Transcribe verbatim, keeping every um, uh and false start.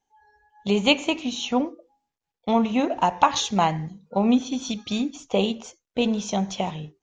Les exécutions ont lieu à Parchman, au Mississippi State Penitentiary.